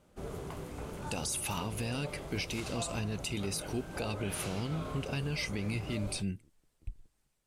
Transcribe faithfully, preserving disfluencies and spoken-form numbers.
Das Fahrwerk besteht aus einer Teleskopgabel vorn und einer Schwinge hinten.